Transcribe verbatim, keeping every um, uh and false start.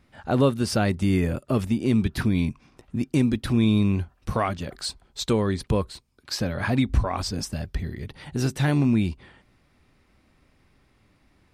I love this idea of the in-between, the in-between projects, stories, books, et cetera. How do you process that period? It's a time when we